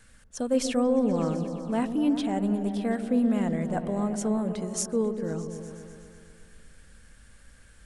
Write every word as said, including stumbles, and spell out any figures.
So they stroll along, laughing and chatting in the carefree manner that belongs alone to the schoolgirls.